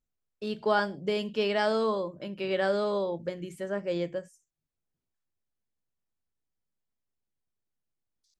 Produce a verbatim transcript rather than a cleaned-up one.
¿Y cuán, de en qué grado, en qué grado vendiste esas galletas?